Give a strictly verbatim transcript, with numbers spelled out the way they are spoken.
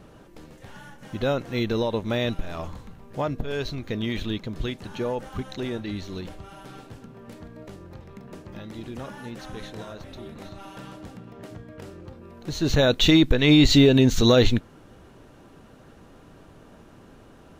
You don't need a lot of manpower. One person can usually complete the job quickly and easily. And you do not need specialized tools. This is how cheap and easy an installation